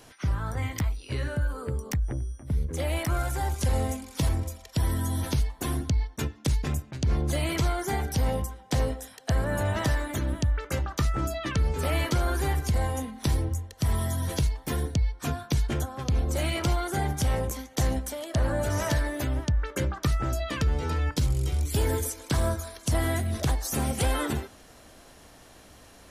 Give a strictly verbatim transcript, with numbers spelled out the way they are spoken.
howling at you. Tables have turned, tables have turned, uh, uh. Tables have turned, tables have turned, uh, uh. Feelings all turned upside down.